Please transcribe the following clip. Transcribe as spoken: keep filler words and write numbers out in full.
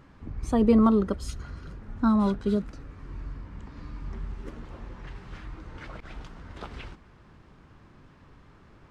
صايبين مرة القبص. اه موت بجد.